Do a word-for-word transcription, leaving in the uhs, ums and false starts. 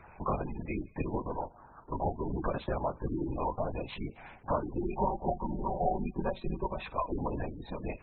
お金に出ていってることの国民からして余ってるのがわからないし、完全にこの国民を見下してるとかしか思えないんですよね。